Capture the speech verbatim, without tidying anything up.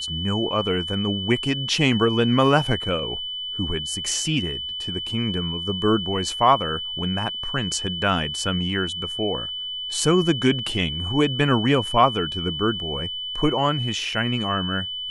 was no other than the wicked Chamberlain Malefico, who had succeeded to the kingdom of the bird boy's father when that prince had died some years before. So the good king, who had been a real father to the bird boy, put on his shining armor,